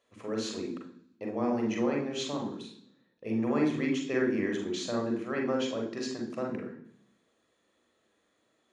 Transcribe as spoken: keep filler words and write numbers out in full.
for a sleep, and while enjoying their slumbers, a noise reached their ears which sounded very much like distant thunder.